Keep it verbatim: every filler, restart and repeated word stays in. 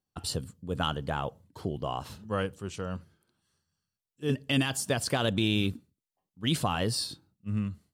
have without a doubt cooled off. Right, for sure. It, and, and that's that's got to be refis. Mm-hmm.